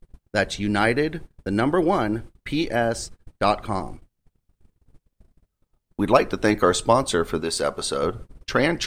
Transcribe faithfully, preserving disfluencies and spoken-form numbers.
That's United, the number one, P S dot com. We'd like to thank our sponsor for this episode, Tran